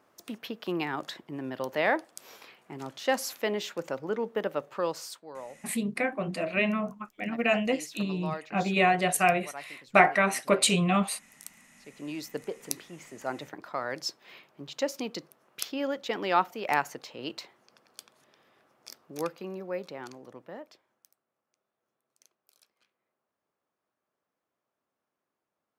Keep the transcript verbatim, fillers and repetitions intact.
be peeking out in the middle there. And I'll just finish with a little bit of a pearl swirl. Finca con terrenos más o menos grandes y había, ya sabes, vacas, cochinos. So you can use the bits and pieces on different cards. And you just need to peel it gently off the acetate, working your way down a little bit.